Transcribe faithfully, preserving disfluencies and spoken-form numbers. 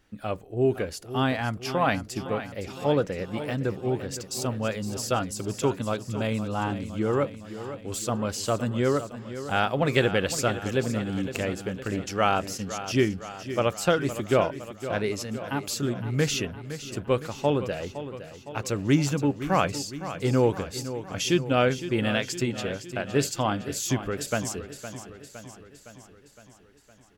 of August. I am trying to book a holiday at the end of August somewhere in the sun. So we're talking like mainland Europe or somewhere southern Europe. Uh, I want to get a bit of sun because living in the U K has been pretty drab since June. But I've totally forgot that it is an absolute mission to book a holiday at a reasonable price in August. I should know, being an ex-teacher, that this time is super expensive.